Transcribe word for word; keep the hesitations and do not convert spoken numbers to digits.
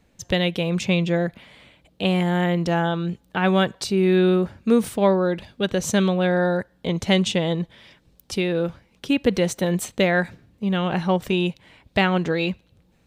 It's been a game changer. And um, I want to move forward with a similar intention to keep a distance there, you know, a healthy boundary.